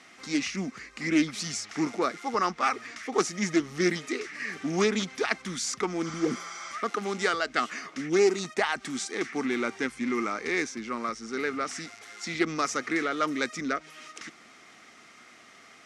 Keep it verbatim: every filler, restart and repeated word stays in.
qui échouent, qui réussissent. Pourquoi? Il faut qu'on en parle, il faut qu'on se dise des vérités. Veritatus, comme on dit, comme on dit en latin. Veritatus. Et pour les latins philo là, et ces gens-là, ces élèves-là, si, si j'ai massacré la langue latine là,